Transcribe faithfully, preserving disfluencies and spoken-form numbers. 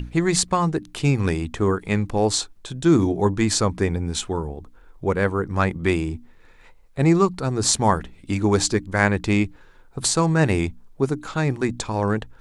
He responded keenly to her impulse to do or be something in this world, whatever it might be, and he looked on the smart, egoistic vanity of so many with a kindly, tolerant,